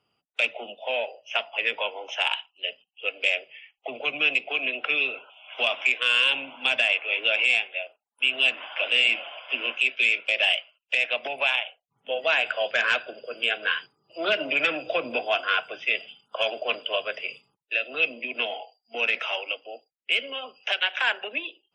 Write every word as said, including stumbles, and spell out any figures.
ไปคุ้มครองทรัพยากรของชาติและส่วนแบ่งกลุ่มคนเมืองอีกคนหนึ่งคือพวกที่หามาได้ด้วยเรือแห้งแล้วมีเงินก็เลยซื้อที่ตัวเองไปได้แต่ก็บ่ไหวบ่ไหวเขาไปหากลุ่มคนมีอำนาจเงินอยู่นำคนบ่ฮอด ห้าเปอร์เซ็นต์ ของคนทั่วประเทศแล้วเงินอยู่นอกบ่ได้เข้าระบบเห็นบ่ธนาคารบ่มี